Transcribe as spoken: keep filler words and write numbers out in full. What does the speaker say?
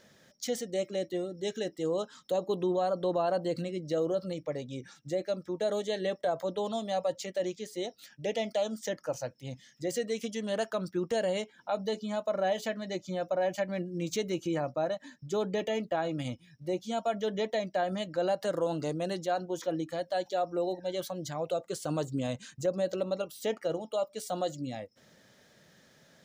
अच्छे से देख लेते हो देख लेते हो तो आपको दोबारा दोबारा देखने की ज़रूरत नहीं पड़ेगी। चाहे कंप्यूटर हो चाहे लैपटॉप हो, दोनों में आप अच्छे तरीके से डेट एंड टाइम सेट कर सकते हैं। जैसे देखिए जो मेरा कंप्यूटर है, अब देखिए यहाँ पर राइट साइड में देखिए यहाँ पर राइट साइड में नीचे देखिए यहाँ पर जो डेट एंड टाइम है, देखिए यहाँ पर जो डेट एंड टाइम है गलत है, रॉन्ग है। मैंने जानबूझकर लिखा है ताकि आप लोगों को मैं जब समझाऊँ तो आपके समझ में आए, जब मैं मतलब मतलब सेट करूँ तो आपके समझ में आए।